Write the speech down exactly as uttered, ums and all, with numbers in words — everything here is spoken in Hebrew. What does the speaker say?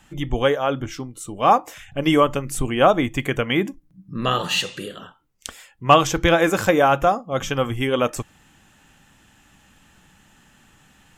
גיבורי על בשום צורה. אני יונתן צוריה ואיתי כתמיד מר שפירה. מר שפירה, איזה חיה אתה? רק שנבהיר לצופים.